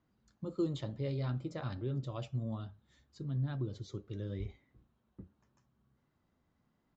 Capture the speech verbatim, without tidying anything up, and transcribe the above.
เมื่อคืนฉันพยายามที่จะอ่านเรื่องจอร์จ มัวร์ ซึ่งมันน่าเบื่อสุดๆไปเลย